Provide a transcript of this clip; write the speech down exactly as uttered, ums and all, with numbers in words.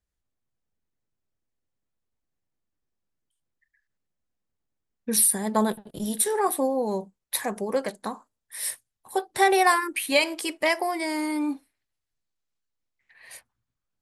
글쎄, 나는 이 주라서 잘 모르겠다. 호텔이랑 비행기 빼고는